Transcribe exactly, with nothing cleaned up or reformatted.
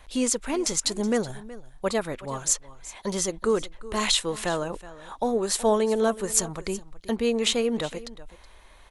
He is apprenticed to the miller, whatever it was, and is a good, bashful fellow, always falling in love with somebody and being ashamed of it.